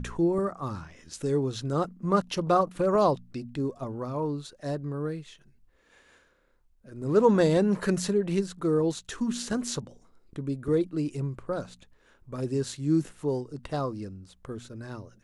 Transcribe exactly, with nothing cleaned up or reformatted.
to her eyes there was not much about Ferralti to arouse admiration, and the little man considered his girls too sensible to be greatly impressed by this youthful Italian's personality.